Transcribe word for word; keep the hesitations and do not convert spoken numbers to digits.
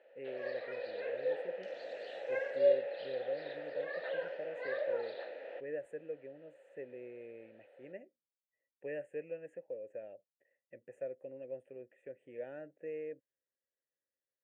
eh, de la creatividad de Lucifer, porque de verdad uno tiene tantas cosas para hacer, puede, puede hacer lo que uno se le imagine, puede hacerlo en ese juego, o sea, empezar con una construcción gigante,